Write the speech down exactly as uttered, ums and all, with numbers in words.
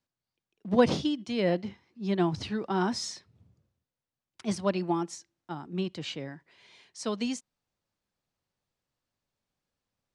what he did, you know, through us is what he wants uh, me to share. So these